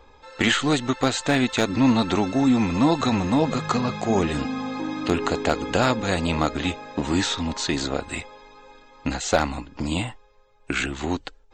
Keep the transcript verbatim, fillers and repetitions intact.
Пришлось бы поставить одну на другую много-много колоколен. Только тогда бы они могли высунуться из воды. На самом дне живут